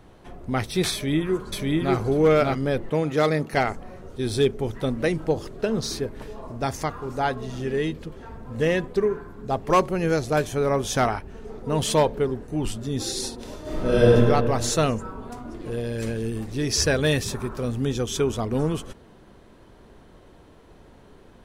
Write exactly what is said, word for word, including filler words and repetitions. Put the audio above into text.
Martins Filho, Filho na rua Meton de Alencar. Dizer, portanto, da importância da Faculdade de Direito dentro da própria Universidade Federal do Ceará. Não só pelo curso de, eh, de graduação, eh, de excelência que transmite aos seus alunos,